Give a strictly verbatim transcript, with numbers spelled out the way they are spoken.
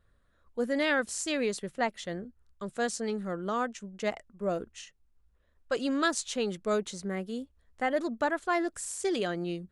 With an air of serious reflection, unfastening her large jet brooch. "But you must change brooches, Maggie. That little butterfly looks silly on you.